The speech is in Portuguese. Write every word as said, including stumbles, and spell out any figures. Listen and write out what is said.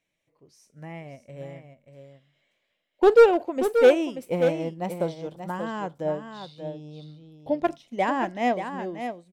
né? É, é... Quando eu comecei, Quando eu comecei é, nessa, é, jornada nessa jornada de, de compartilhar, compartilhar né, os meus, né, os